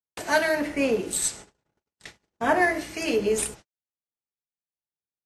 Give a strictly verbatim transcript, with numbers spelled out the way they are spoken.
Unearned fees. Unearned fees